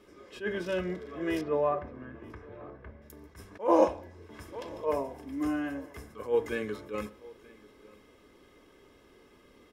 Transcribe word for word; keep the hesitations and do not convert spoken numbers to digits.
Chicken means a lot to me. Oh! Oh, man. The whole thing is done.